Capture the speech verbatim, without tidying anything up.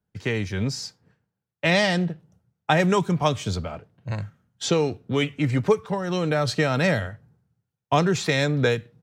occasions, and I have no compunctions about it. Mm. So if you put Corey Lewandowski on air, understand that